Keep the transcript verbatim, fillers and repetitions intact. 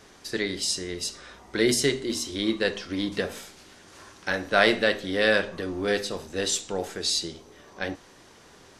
three says, "Blessed is he that readeth, and they that hear the words of this prophecy, and